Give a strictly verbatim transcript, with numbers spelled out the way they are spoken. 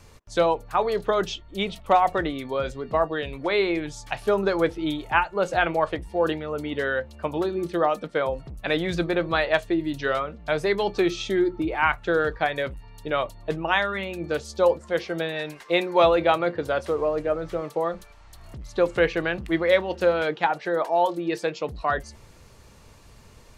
So how we approached each property was with Barbarian Waves. I filmed it with the Atlas Anamorphic forty millimeter completely throughout the film, and I used a bit of my F P V drone. I was able to shoot the actor kind of, you know, admiring the stilt fisherman in Weligama, because that's what Weligama is known for, stilt fisherman. We were able to capture all the essential parts